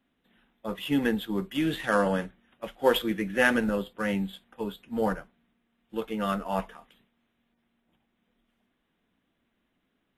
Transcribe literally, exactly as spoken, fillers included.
of humans who abuse heroin, of course, we've examined those brains post-mortem, looking on autopsy.